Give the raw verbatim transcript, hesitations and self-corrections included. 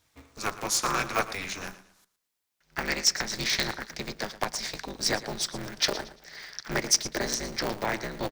za posledné dva týždne. Americká zvýšená aktivita v Pacifiku s Japonskom na čele. Americký prezident Joe Biden bol